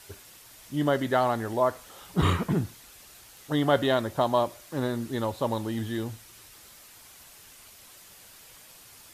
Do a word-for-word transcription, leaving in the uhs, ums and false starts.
you might be down on your luck, or you might be on the come up, and then, you know, someone leaves you.